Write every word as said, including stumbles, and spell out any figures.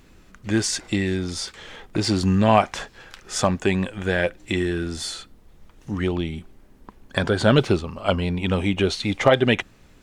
This is this is not something that is really anti-Semitism. I mean, you know, he just he tried to make